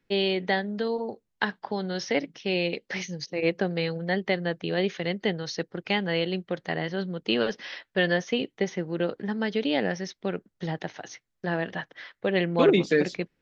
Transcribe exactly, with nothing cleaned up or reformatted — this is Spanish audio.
eh, dando a conocer que, pues no sé, tomé una alternativa diferente, no sé por qué a nadie le importará esos motivos, pero no así, de seguro la mayoría lo haces por plata fácil, la verdad, por el Tú morbo, dices, porque